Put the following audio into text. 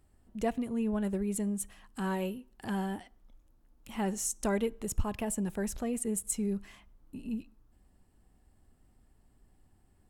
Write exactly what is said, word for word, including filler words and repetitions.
definitely one of the reasons I uh, have started this podcast in the first place is to